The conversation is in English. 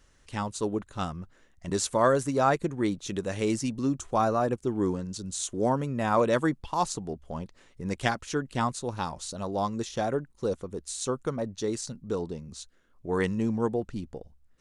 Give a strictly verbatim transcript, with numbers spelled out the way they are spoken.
Council would come, and as far as the eye could reach into the hazy blue twilight of the ruins, and swarming now at every possible point in the captured council house and along the shattered cliff of its circum-adjacent buildings, were innumerable people.